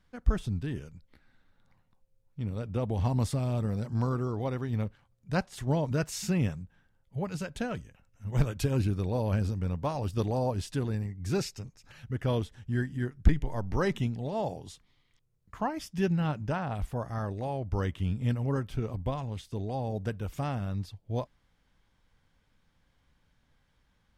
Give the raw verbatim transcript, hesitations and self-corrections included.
that person did. You know, that double homicide or that murder or whatever, you know, that's wrong. That's sin. What does that tell you? Well, it tells you the law hasn't been abolished. The law is still in existence because your your people are breaking laws. Christ did not die for our law breaking in order to abolish the law that defines what